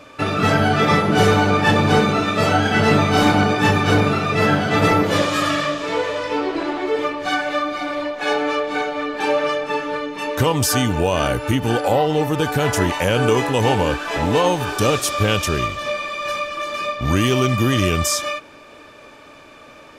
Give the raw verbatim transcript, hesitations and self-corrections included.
Come see why people all over the country and Oklahoma love Dutch Pantry. Real ingredients,